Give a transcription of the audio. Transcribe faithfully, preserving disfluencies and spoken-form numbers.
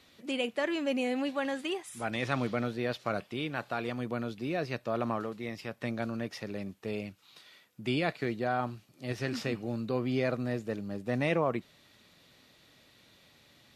Director, bienvenido y muy buenos días. Vanessa, muy buenos días para ti. Natalia, muy buenos días. Y a toda la amable audiencia tengan un excelente día, que hoy ya es el segundo viernes del mes de enero. Ahorita